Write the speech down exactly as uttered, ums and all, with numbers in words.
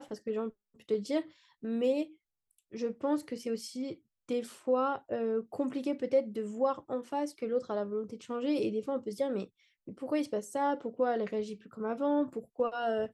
parce que les gens peuvent te dire, mais je pense que c'est aussi des fois euh, compliqué peut-être de voir en face que l'autre a la volonté de changer et des fois on peut se dire mais, mais pourquoi il se passe ça? Pourquoi elle réagit plus comme avant? Pourquoi euh,